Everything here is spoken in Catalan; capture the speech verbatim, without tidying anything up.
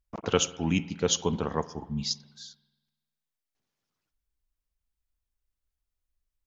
altres polítiques contrareformistes.